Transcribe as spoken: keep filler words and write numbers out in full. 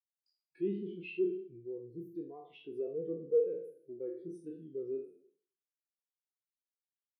Griechische Schriften wurden systematisch gesammelt und übersetzt, wobei christliche übersetzt